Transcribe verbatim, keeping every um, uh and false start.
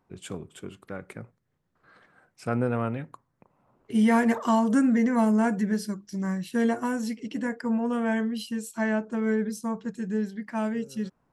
Çoluk çocuk derken. Sende ne var ne yok? Yani aldın beni vallahi dibe soktun ha. Şöyle azıcık iki dakika mola vermişiz. Hayatta böyle bir sohbet ederiz, bir kahve içeriz.